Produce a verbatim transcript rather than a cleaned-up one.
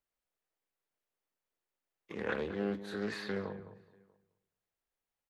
いや、憂鬱ですよ。